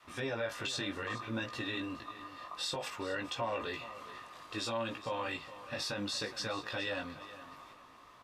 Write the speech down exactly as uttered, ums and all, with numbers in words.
V L F receiver implemented in software entirely, designed by S M six L K M.